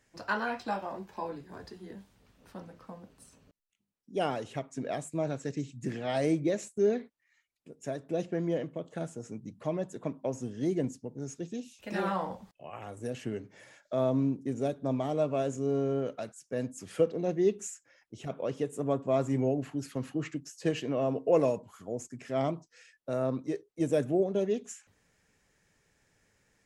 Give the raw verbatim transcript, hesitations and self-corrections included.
Und Anna, Clara und Pauli heute hier von The Comets. Ja, ich habe zum ersten Mal tatsächlich drei Gäste zeitgleich bei mir im Podcast. Das sind die Comets. Ihr kommt aus Regensburg, ist das richtig? Genau. Oh, sehr schön. Ähm, ihr seid normalerweise als Band zu viert unterwegs. Ich habe euch jetzt aber quasi morgen früh vom Frühstückstisch in eurem Urlaub rausgekramt. Ähm, ihr, ihr seid wo unterwegs?